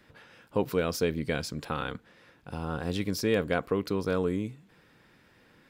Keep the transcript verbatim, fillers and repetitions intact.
Hopefully I'll save you guys some time. Uh, as you can see, I've got Pro Tools L E.